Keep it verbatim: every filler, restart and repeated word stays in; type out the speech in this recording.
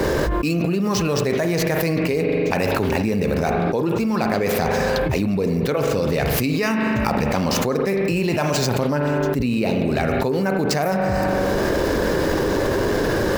Incluimos los detalles que hacen que parezca un alien de verdad. Por último, la cabeza. Hay un buen trozo de arcilla, apretamos fuerte y le damos esa forma triangular. Con una cuchara